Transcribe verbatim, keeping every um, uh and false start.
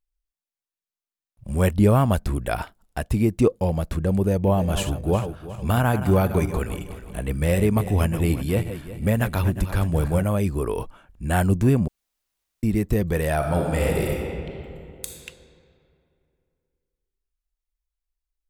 Mwendia wa matunda atigĩtio o matunda mũthemba wa macungwa marangi wa ngoikoni na nĩ merĩ makuhanĩrĩirie mena kahuti kamwe mwena wa igũrũ na nuthu ĩmwe irĩte mbere ya mau merĩ.